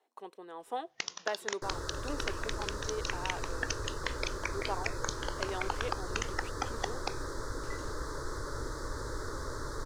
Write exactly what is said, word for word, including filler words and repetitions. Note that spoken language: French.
quand on est enfant, bah, c'est nos parents. Donc cette conformité à euh, nos parents, elle est ancrée en nous depuis toujours.